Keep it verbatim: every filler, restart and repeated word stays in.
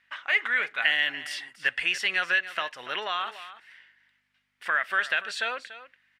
I agree with that. And the pacing of it felt a little off for a first episode.